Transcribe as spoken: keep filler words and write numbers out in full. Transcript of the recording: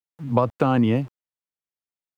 battaniye